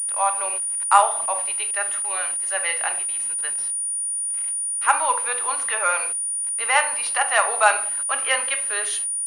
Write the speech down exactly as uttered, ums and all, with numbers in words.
Ordnung auch auf die Diktaturen dieser Welt angewiesen sind. Hamburg wird uns gehören. Wir werden die Stadt erobern und ihren Gipfel